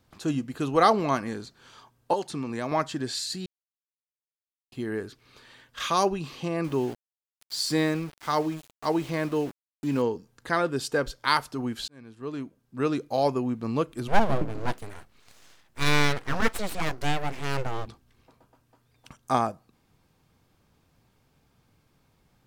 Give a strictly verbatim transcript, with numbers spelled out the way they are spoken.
to you, because what I want is, ultimately, I want you to see here is how we handle sin, how we how we handle, you know, kind of the steps after we've sinned is really, really all that we've been look is what we've been looking at. And I want you to see how David handled uh